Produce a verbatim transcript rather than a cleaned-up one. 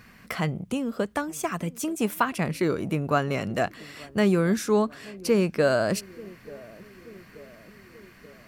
肯定和当下的经济发展是有一定关联的。那有人说这个